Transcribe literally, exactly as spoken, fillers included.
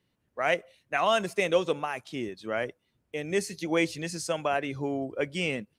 right? Now, I understand those are my kids, right? In this situation, this is somebody who, again,